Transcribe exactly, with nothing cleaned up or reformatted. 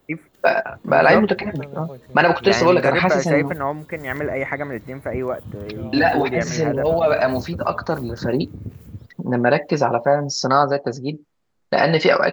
بقى لعيب متكامل. ما انا كنت لسه بقول لك انا حاسس شايف ان هو ممكن يعمل اي حاجه من الاثنين في اي وقت. لا وحاسس ان هو بقى مفيد اكتر للفريق لما ركز على فعلا الصناعه زي التسجيل، لان في اوقات